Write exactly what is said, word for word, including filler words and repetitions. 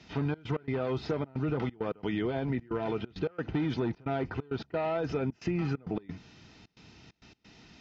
From News Radio seven hundred W R W and meteorologist Eric Beasley, tonight clear skies unseasonably